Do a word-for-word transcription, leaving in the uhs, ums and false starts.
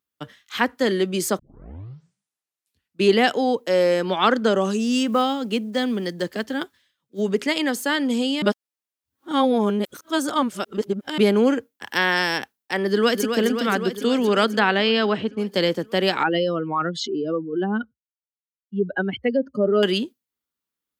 حتى اللي بيثق بيلاقوا آه، معارضة رهيبة جدا من الدكاترة، وبتلاقي نفسها ان هي بس هو قصة يا نور. آه انا دلوقتي اتكلمت مع الدكتور ورد عليا واحد اتنين تلاتة، اتريق عليا ولا معرفش ايه. بقول لها يبقى محتاجة تقرري